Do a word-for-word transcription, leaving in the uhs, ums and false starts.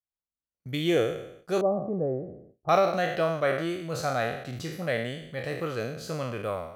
बियो गोबांसिनै भारतनाट्यम बायदि मोसानाय दिन्थिफुंनायनि मेथाइफोरजों सोमोन्दो दं।